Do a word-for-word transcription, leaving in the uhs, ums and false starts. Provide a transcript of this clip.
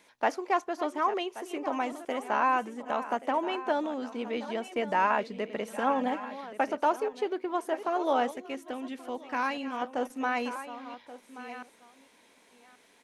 faz com que as pessoas realmente se sintam mais estressadas e tal. Está até aumentando os níveis de ansiedade, depressão, né? Faz total sentido o que você falou, essa questão de focar em notas mais